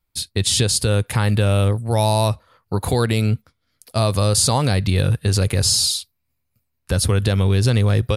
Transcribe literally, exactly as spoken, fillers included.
it's just a kind of raw recording of a song idea is, I guess that's what a demo is anyway. But